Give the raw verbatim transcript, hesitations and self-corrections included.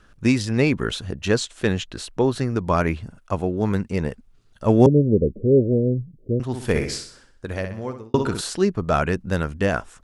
These neighbors had just finished disposing the body of a woman in it, a woman with a careworn, gentle face that had more the look of sleep about it than of death.